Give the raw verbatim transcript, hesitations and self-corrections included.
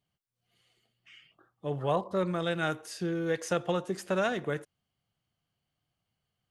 Well, welcome, Elena, to Exile Politics Today. Great